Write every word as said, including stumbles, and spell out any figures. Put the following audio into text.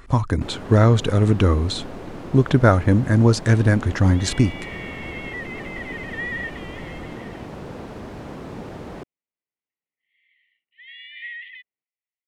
Hawkins, roused out of a doze, looked about him and was evidently trying to speak.